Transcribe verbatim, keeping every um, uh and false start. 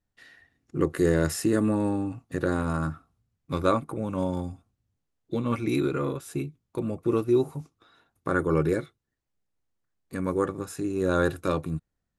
Lo que hacíamos era, nos daban como unos, unos libros, sí, como puros dibujos para colorear. Yo me acuerdo así de haber estado pintando.